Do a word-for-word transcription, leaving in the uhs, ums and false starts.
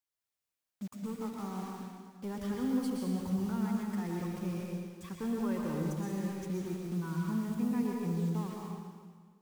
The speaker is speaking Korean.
그러다가 내가 다른 곳이 너무 건강하니까 이렇게 작은 거에도 엄살을 부리고 있구나 하는 생각이 들면서